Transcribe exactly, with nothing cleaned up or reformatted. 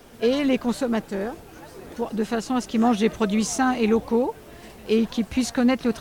et les consommateurs, pour, de façon à ce qu'ils mangent des produits sains et locaux et qu'ils puissent connaître le